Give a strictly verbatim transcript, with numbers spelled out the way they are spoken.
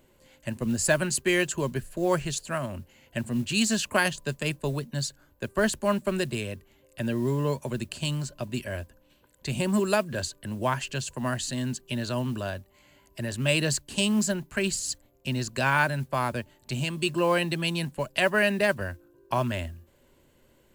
and from the seven spirits who are before his throne, and from Jesus Christ, the faithful witness, the firstborn from the dead, and the ruler over the kings of the earth. To him who loved us and washed us from our sins in his own blood, and has made us kings and priests in his God and Father, to him be glory and dominion forever and ever. Amen.